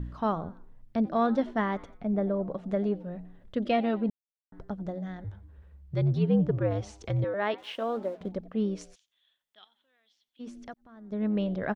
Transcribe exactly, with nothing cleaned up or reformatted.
caul, and all the fat and the lobe of the liver, together with the fat of the lamb. Then giving the breast and the right shoulder to the priests, the offerers feast upon the remainder of